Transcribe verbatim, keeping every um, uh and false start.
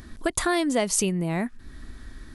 What times I've seen there?